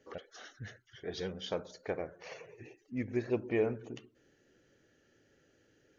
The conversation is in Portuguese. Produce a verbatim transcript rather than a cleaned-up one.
Os gajos eram chatos de caralho. E de repente,